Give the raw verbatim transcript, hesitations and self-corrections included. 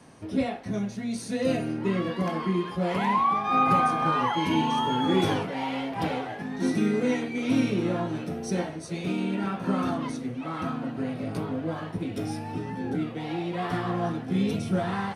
Cat Country said they were gonna be playing Mexico Beach, the real band. Hey, just you and me, only seventeen. I promise you, Mama, bring it home in one piece. We made out on the beach, right?